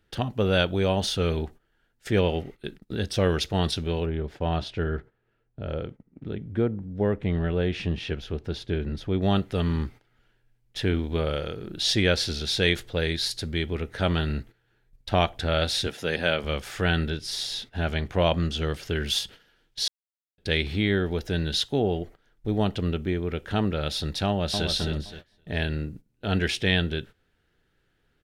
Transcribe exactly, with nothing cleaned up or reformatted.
top of that, we also feel it's our responsibility to foster uh, like good working relationships with the students. We want them to uh, see us as a safe place, to be able to come and talk to us if they have a friend that's having problems, or if there's something they hear within the school. We want them to be able to come to us and tell us this and, and understand that